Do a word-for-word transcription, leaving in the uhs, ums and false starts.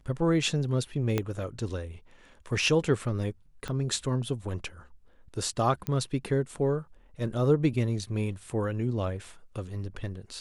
Preparations must be made without delay for shelter from the coming storms of winter. The stock must be cared for, and other beginnings made for a new life of independence.